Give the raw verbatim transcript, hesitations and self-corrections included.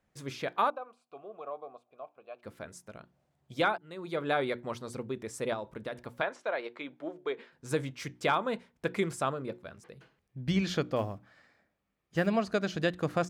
Прізвище Адамс, тому ми робимо спін-офф про дядька Фенстера. Я не уявляю, як можна зробити серіал про дядька Фенстера, який був би за відчуттями таким самим, як Венздей. Більше того, я не можу сказати, що дядько